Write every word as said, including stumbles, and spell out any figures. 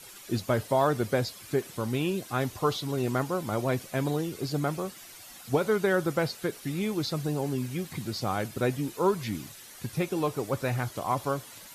is by far the best fit for me. I'm personally a member. My wife, Emily, is a member. Whether they're the best fit for you is something only you can decide, but I do urge you to take a look at what they have to offer